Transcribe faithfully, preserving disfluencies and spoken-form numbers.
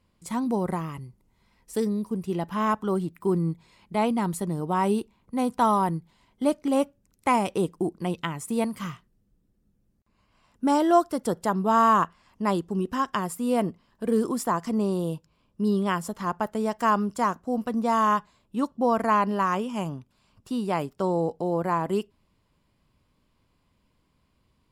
ช่างโบราณซึ่งคุณธีรภาพโลหิตกุลได้นำเสนอไว้ในตอนเล็กๆแต่เอกอุในอาเซียนค่ะแม้โลกจะจดจำว่าในภูมิภาคอาเซียนหรืออุษาคเนย์มีงานสถาปัตยกรรมจากภูมิปัญญายุคโบราณหลายแห่งที่ใหญ่โตโอราริก